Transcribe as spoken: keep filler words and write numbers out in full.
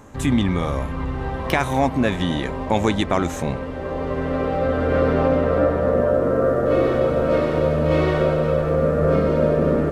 huit mille morts, quarante navires envoyés par le fond.